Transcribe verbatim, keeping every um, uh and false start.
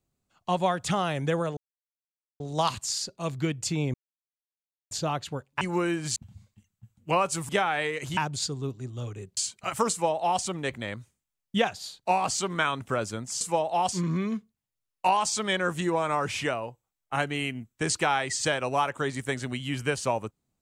of our time. There were lots of good teams. Sox were. He was. Well, that's a guy. He absolutely loaded. Uh, first of all, awesome nickname. Yes. Awesome mound presence. First of all, awesome. Mm-hmm. Awesome interview on our show. I mean, this guy said a lot of crazy things, and we use this all the time.